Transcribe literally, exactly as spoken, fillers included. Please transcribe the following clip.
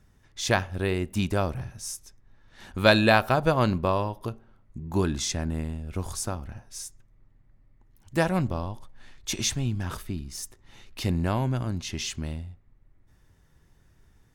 شهر دیدار است و لقب آن باغ گلشن رخسار است. در آن باغ چشمه‌ای مخفی است که نام آن چشمه